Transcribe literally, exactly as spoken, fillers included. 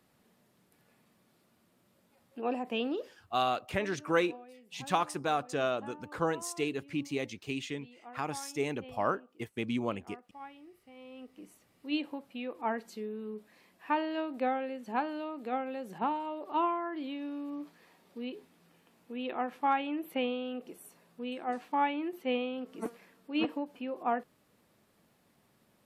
نقولها تاني؟ Uh, Kendra's great. She talks about uh, the, the current state of P T education, how to stand apart if maybe you want to get... We hope you are too. Hello girls, hello girls, how are you? We we are fine, thanks. We are fine, thanks. We hope you are